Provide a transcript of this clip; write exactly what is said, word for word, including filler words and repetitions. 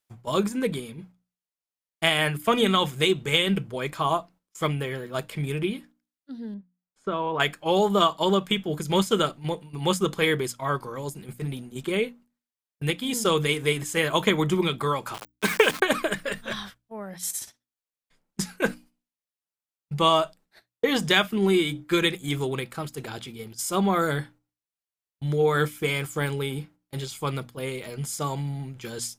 bugs in the game. And funny enough, they banned Boycott from their like community. Mm-hmm. So like all the all the people, because most of the mo- most of the player base are girls in Infinity Nikki, Nikki. Mm-hmm. So they they say, okay, we're doing a girl cup. Of course. But there's definitely good and evil when it comes to gacha games. Some are more fan friendly and just fun to play, and some just